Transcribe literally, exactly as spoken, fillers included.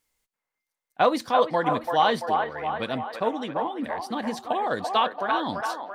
I always call I it Marty McFly's DeLorean, but I'm totally wrong there. It's not his car. It's Doc Brown's.